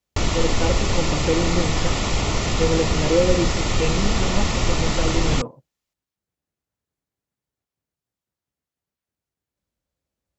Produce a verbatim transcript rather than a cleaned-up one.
cortarte con papel y nunca, en el escenario de dice que nunca más se te meta algo en el ojo.